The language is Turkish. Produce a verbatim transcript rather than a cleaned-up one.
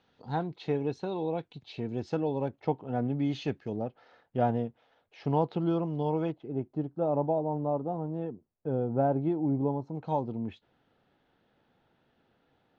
hem çevresel olarak ki çevresel olarak çok önemli bir iş yapıyorlar. Yani şunu hatırlıyorum, Norveç elektrikli araba alanlardan hani e, vergi uygulamasını kaldırmıştı.